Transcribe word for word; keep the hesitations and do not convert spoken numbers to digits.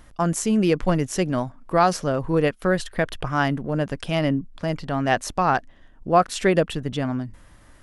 On seeing the appointed signal, Groslow, who had at first crept behind one of the cannon planted on that spot, walked straight up to the gentleman.